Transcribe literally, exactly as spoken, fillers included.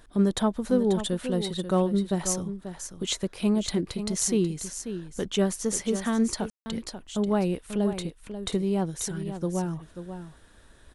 On the top of the water floated a golden vessel, which the king attempted to seize, but just as his hand touched it, away it floated to the other side of the well.